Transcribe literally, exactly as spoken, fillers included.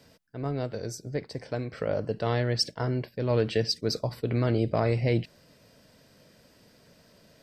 Among others, Victor Klemperer, the diarist and philologist, was offered money by Hadrian.